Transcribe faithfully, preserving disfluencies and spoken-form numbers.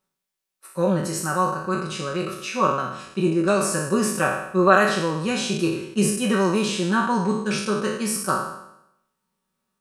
В комнате сновал какой-то человек в черном, передвигался быстро, выворачивал ящики и скидывал вещи на пол, будто что-то искал.